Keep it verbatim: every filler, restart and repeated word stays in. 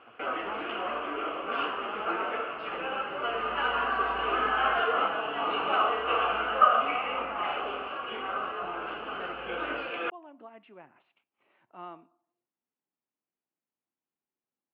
Well, I'm glad you asked. Um,